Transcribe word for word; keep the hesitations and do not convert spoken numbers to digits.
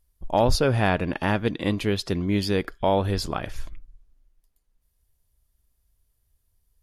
Also had an avid interest in music all his life.